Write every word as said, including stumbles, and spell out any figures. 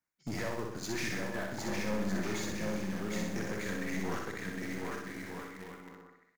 He held a position at that position at University of New York, New York, New York, New York.